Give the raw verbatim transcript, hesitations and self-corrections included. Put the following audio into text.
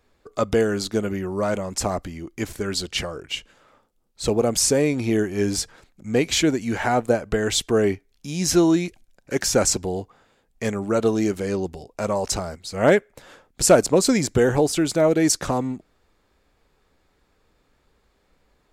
a bear is going to be right on top of you if there's a charge. So what I'm saying here is make sure that you have that bear spray easily accessible and readily available at all times, all right? Besides, most of these bear holsters nowadays come